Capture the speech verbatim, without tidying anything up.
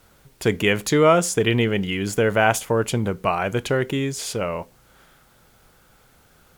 to give to us. They didn't even use their vast fortune to buy the turkeys, so